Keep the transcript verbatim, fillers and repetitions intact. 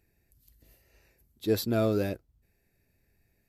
Just know that